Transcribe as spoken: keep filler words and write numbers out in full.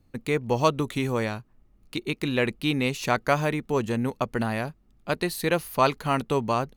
ਕੇ ਬਹੁਤ ਦੁਖੀ ਹੋਇਆ ਕਿ ਇੱਕ ਲੜਕੀ ਨੇ ਸ਼ਾਕਾਹਾਰੀ ਭੋਜਨ ਨੂੰ ਅਪਣਾਇਆ ਅਤੇ ਸਿਰਫ਼ ਫ਼ਲ ਖਾਣ ਤੋਂ ਬਾਅਦ